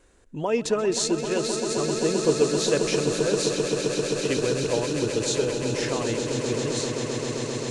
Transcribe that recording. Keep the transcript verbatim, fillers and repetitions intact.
Might I suggest something for the reception first? She went on with a certain shy eagerness.